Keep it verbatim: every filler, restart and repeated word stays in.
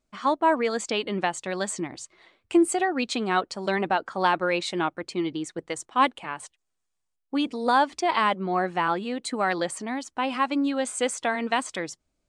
Help our real estate investor listeners. Consider reaching out to learn about collaboration opportunities with this podcast. We'd love to add more value to our listeners by having you assist our investors.